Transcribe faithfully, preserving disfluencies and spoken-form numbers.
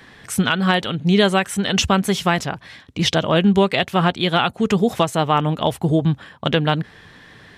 Sachsen-Anhalt und Niedersachsen entspannt sich weiter. Die Stadt Oldenburg etwa hat ihre akute Hochwasserwarnung aufgehoben und im Land